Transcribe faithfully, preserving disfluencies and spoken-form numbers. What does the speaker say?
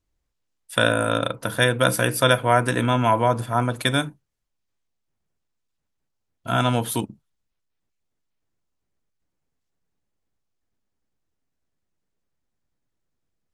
فتخيل بقى سعيد صالح وعادل إمام مع بعض في عمل كده. أنا مبسوط.